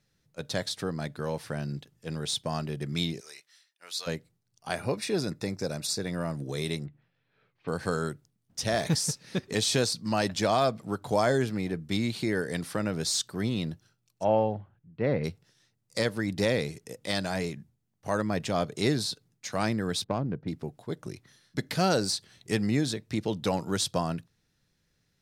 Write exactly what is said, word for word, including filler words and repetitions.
a text from my girlfriend and responded immediately. I was like, I hope she doesn't think that I'm sitting around waiting for her text. It's just my job requires me to be here in front of a screen all day, every day. And I, part of my job is trying to respond to people quickly, because in music, people don't respond.